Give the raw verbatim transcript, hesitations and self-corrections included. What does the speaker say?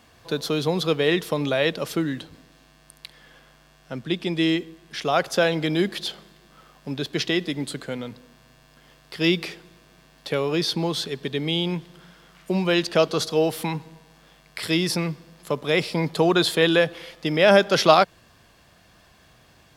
So ist unsere Welt von Leid erfüllt. Ein Blick in die Schlagzeilen genügt, um das bestätigen zu können. Krieg, Terrorismus, Epidemien, Umweltkatastrophen, Krisen, Verbrechen, Todesfälle, die Mehrheit der Schlagzeilen